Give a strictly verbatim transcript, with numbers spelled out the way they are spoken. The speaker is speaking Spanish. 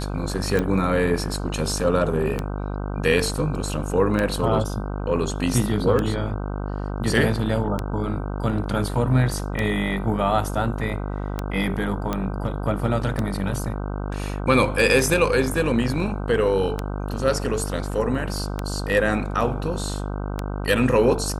No sé si alguna vez escuchaste hablar de, de esto, de los Transformers o, ah, los, sí. o los Beast sí, yo Wars. Solía, yo ¿Sí? también solía jugar con, con Transformers, eh, jugaba bastante, eh, pero con ¿cuál, ¿cuál fue la otra que mencionaste? Bueno, es de, lo, es de lo mismo, pero tú sabes que los Transformers eran autos, eran robots